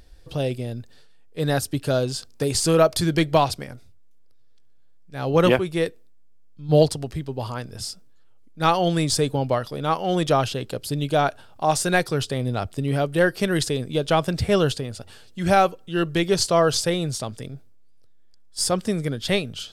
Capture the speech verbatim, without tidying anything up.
play again, and that's because they stood up to the big boss man. Now, what if yeah. we get multiple people behind this? Not only Saquon Barkley, not only Josh Jacobs, then you got Austin Eckler standing up, then you have Derrick Henry standing, you got Jonathan Taylor standing up. You have your biggest stars saying something. Something's going to change.